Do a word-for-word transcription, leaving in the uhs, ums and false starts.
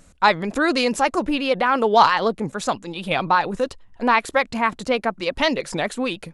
I've been through the encyclopedia down to Y looking for something you can't buy with it, and I expect to have to take up the appendix next week.